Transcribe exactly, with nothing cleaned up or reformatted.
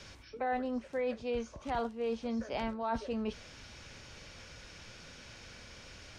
burning fridges, televisions, and washing machines.